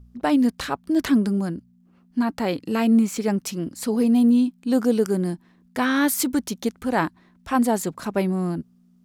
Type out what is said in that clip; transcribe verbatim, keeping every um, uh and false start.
बायनो थाबनो थांदोंमोन, नाथाय लाइननि सिगांथिं सौहैनायनि लोगो लोगोनो गासिबो टिकेटफोरा फानजाजोबखाबायमोन।